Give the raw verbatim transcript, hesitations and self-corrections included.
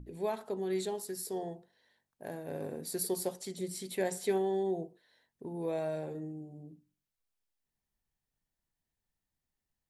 voir comment les gens se sont, euh, se sont sortis d'une situation ou, ou, euh,